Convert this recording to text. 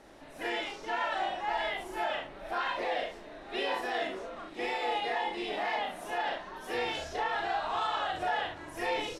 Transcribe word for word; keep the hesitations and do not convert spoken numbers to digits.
Sichere Grenzen, fuck it, wir sind gegen die Hetze. Sichere Orte, sichere